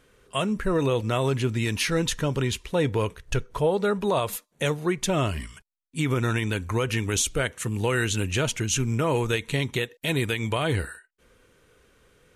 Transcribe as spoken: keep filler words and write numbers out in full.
Unparalleled knowledge of the insurance company's playbook to call their bluff every time, even earning the grudging respect from lawyers and adjusters who know they can't get anything by her.